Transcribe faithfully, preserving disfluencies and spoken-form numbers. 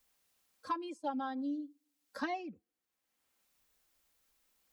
神様に帰る。